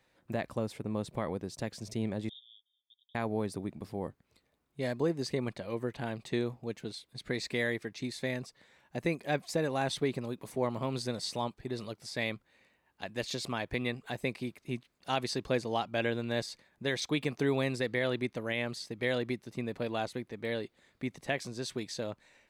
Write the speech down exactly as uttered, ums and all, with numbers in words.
that close for the most part with this Texans team, as you Cowboys the week before. Yeah, I believe this game went to overtime too, which was is pretty scary for Chiefs fans. I think I've said it last week and the week before, Mahomes is in a slump. He doesn't look the same. Uh, that's just my opinion. I think he he obviously plays a lot better than this. They're squeaking through wins. They barely beat the Rams. They barely beat the team they played last week. They barely beat the Texans this week. So